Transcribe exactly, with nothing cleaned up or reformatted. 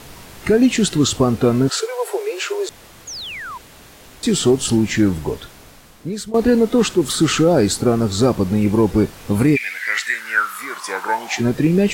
Количество спонтанных срывов уменьшилось до пятисот случаев в год. Несмотря на то, что в США и странах Западной Европы время нахождения в вирте ограничено тремя